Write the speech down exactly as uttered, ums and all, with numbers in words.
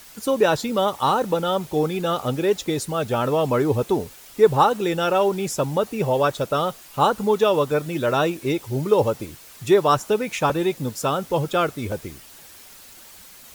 ઓગણીસો બ્યાશીમાં આર બનામ કોનીના અંગ્રેજ કેસમાં જાણવા મળ્યું હતું કે ભાગ લેનારાઓની સંમતિ હોવા છતાં હાથમોજા વગરની લડાઈ એક હુમલો હતી જે વાસ્તવિક શારીરિક નુકસાન પહોંચાડતી હતી.